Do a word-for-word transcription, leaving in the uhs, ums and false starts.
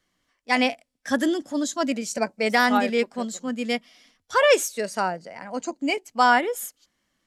Yani kadının konuşma dili işte bak beden dili, Psikopat konuşma dili. Para istiyor sadece. Yani o çok net, bariz.